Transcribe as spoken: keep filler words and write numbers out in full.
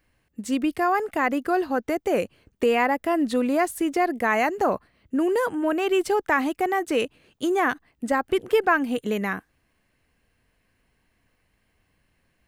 ᱡᱤᱵᱤᱠᱟᱣᱟᱱ ᱠᱟᱹᱨᱤᱜᱚᱞ ᱦᱚᱛᱮᱛᱮ ᱛᱮᱭᱟᱨ ᱟᱠᱟᱱ ᱡᱩᱞᱤᱭᱟᱥ ᱥᱤᱡᱟᱨ ᱜᱟᱭᱟᱱ ᱫᱚ ᱱᱩᱱᱟᱹᱜ ᱢᱚᱱᱮ ᱨᱤᱡᱷᱟᱹᱣ ᱛᱟᱦᱮᱸ ᱠᱟᱱᱟ ᱡᱮ ᱤᱧᱟᱹᱜ ᱡᱟᱹᱯᱤᱫ ᱜᱮ ᱵᱟᱝ ᱦᱮᱡ ᱞᱮᱱᱟ ᱾